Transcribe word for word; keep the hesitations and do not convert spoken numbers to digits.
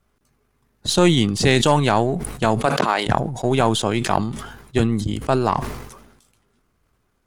雖然卸妝油又不太油，好有水感，潤而不膩